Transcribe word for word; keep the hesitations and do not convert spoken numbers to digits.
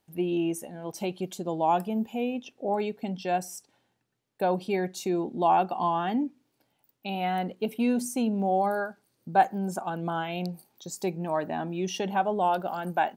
these and it'll take you to the login page, or you can just go here to log on. And if you see more buttons on mine, just ignore them. You should have a log on button.